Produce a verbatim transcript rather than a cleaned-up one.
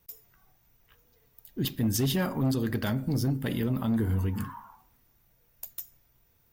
Ich bin sicher, unsere Gedanken sind bei ihren Angehörigen.